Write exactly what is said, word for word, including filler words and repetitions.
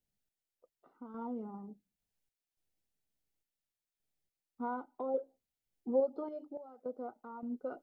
हाँ यार। हाँ, और वो तो एक वो आता था आम का,